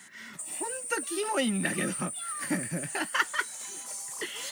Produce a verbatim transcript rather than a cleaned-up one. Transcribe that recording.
ほんとキモいんだけど